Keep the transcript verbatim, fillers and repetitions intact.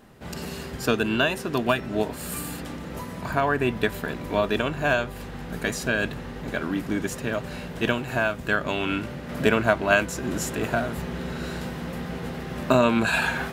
So the Knights of the White Wolf, how are they different? Well, they don't have, like I said, I gotta re-glue this tail, they don't have their own, they don't have lances, they have, um,